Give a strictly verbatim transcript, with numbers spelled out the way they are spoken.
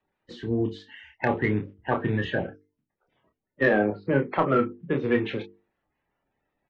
towards helping helping the show? Yeah, so a couple of bits of interest.